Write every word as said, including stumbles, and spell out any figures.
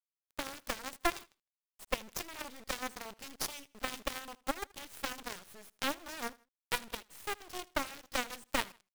Spend two hundred dollars on Gucci, buy down, or gift sunglasses online, and get seventy-five dollars back.